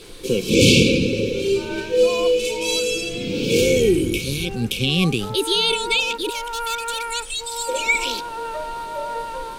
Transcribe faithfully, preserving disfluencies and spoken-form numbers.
Cotton candy. If you ate all that, you'd have enough energy to run through the whole day.